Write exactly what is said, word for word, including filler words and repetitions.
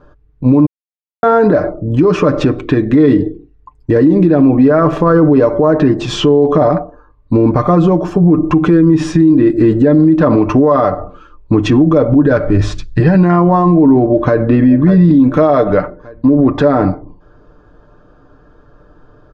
Munaganda Joshua Cheptegei yayingira mu byafaayo bwe yakwata ekisooka mu mpaka z'okufubuttuka emisinde egya mita mutwalo mu kibuga Budapest era n'awangula obukadde bibiri nkaaga mu butaano.